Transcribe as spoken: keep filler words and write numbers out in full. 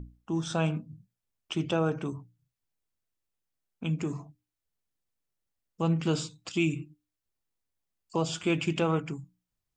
two sine theta by two into one plus three cos square theta by two